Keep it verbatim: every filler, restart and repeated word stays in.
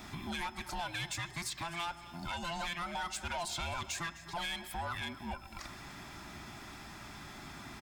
We have declined a trip that's coming up a little later in March, but also a trip planned for Vancouver.